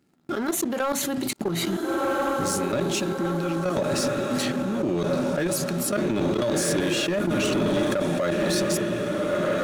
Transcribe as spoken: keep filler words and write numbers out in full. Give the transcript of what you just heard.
Она собиралась выпить кофе. Значит, не дождалась. Ну вот, а я специально убрал совещание, чтобы ей компанию составить.